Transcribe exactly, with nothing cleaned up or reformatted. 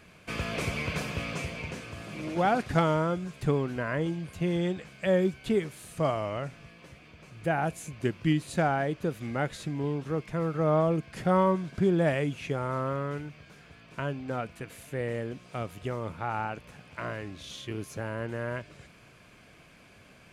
Welcome to nineteen eighty-four. That's the B-side of Maximum Rock and Roll compilation, and not the film of John Hart and Susanna.